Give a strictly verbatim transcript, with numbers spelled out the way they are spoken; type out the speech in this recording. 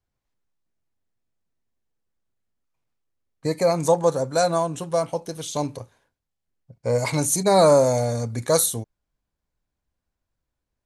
كده كده هنظبط قبلها، نقعد نشوف بقى نحط ايه في الشنطة. آه، احنا نسينا بيكاسو.